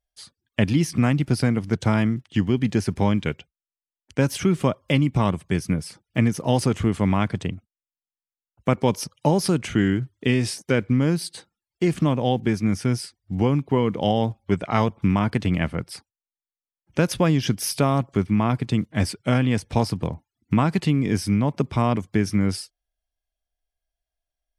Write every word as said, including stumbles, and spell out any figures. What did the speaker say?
At least ninety percent of the time, you will be disappointed. That's true for any part of business, and it's also true for marketing. But what's also true is that most, if not all businesses, won't grow at all without marketing efforts. That's why you should start with marketing as early as possible. Marketing is not the part of business